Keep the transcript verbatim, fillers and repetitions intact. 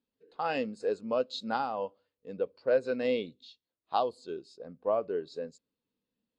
times as much now in the present age, houses and brothers and